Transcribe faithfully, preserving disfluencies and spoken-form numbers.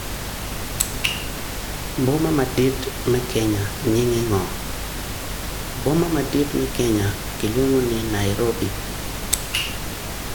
Boma madit ma Kenya nyinge ngo? Boma madit ma Kenya kiluongo ni Nairobi.